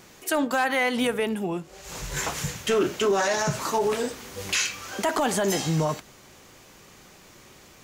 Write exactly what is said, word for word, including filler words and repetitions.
Så hun gør, det er lige at vende hovedet. Du, du har haft kone? Der går sådan lidt mop.